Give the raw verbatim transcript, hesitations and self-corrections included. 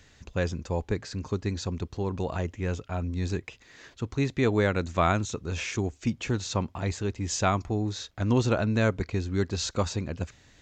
pleasant topics, including some deplorable ideas and music. So please be aware in advance that this show featured some isolated samples, and those are in there because we're discussing a diff-